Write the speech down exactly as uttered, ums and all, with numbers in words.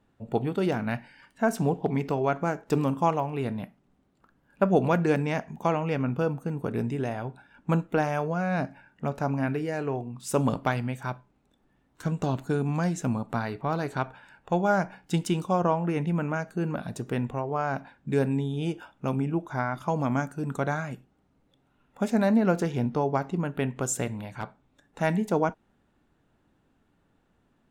ผมยกตัวอย่างนะถ้าสมมุติผมมีตัววัดว่าจำนวนข้อร้องเรียนเนี่ยแล้วผมว่าเดือนนี้ข้อร้องเรียนมันเพิ่มขึ้นกว่าเดือนที่แล้วมันแปลว่าเราทำงานได้แย่ลงเสมอไปไหมครับคำตอบคือไม่เสมอไปเพราะอะไรครับเพราะว่าจริงๆข้อร้องเรียนที่มันมากขึ้นมันอาจจะเป็นเพราะว่าเดือนนี้เรามีลูกค้าเข้ามามากขึ้นก็ได้เพราะฉะนั้นเนี่ยเราจะเห็นตัววัดที่มันเป็นเปอร์เซ็นต์ไงครับแทนที่จะวัด